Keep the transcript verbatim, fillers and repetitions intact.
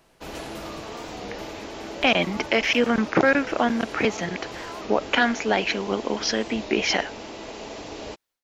And if you improve on the present, what comes later will also be better.